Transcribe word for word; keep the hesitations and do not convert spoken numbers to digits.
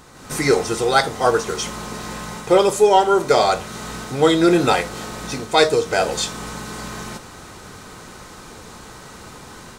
fields. There's a lack of harvesters. Put on the full armor of God, morning, noon, and night, so you can fight those battles.